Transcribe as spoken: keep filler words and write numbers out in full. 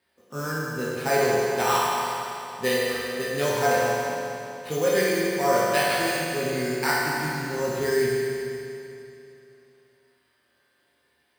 earned the title docs that, that know how to help you. So whether you are a veteran, whether you're active duty military,